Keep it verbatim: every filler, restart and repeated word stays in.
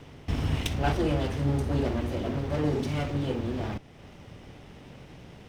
แล้วคือยังไงคือมึงคุยกับมันเสร็จแล้วมึงก็ลืมแช่ตู้เย็นนี้แล้ว